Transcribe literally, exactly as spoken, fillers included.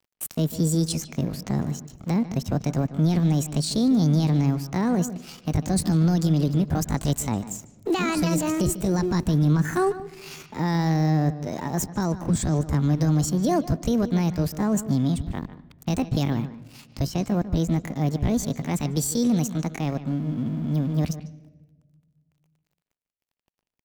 своей физической усталости, да, то есть вот это вот нервное истощение, нервная усталость, это то, что многими людьми просто отрицается. Да, да, да. Если ты лопатой не махал, э, спал, кушал там и дома сидел, то ты вот на эту усталость не имеешь права. Это первое. То есть это вот признак э, депрессии, как раз обессиленность, ну такая вот неврастения.